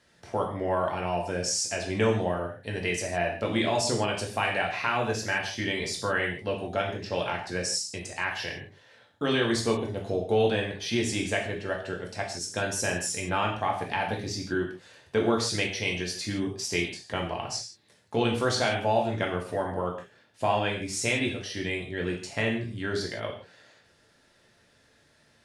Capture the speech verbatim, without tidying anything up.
report more on all of this as we know more in the days ahead, but we also wanted to find out how this mass shooting is spurring local gun control activists into action. Earlier, we spoke with Nicole Golden. She is the executive director of Texas Gun Sense, a nonprofit advocacy group that works to make changes to state gun laws. Golden first got involved in gun reform work following the Sandy Hook shooting nearly ten years ago.